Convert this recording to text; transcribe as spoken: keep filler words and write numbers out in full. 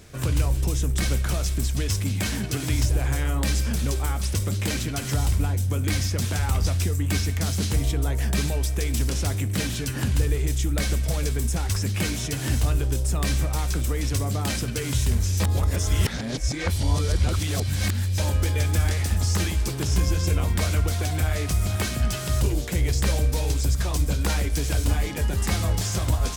For not push them to the cusp is risky. Release the hounds, no obstification. I drop like release and bows. I'm curious in constipation like the most dangerous occupation. Let it hit you like the point of intoxication. Under the tongue, per Occam's razor of observations. See it fall like a yo. Up in the night, sleep with the scissors and I'm running with the knife. Bouquet of stone roses come to life. Is that light at the tunnel? Summer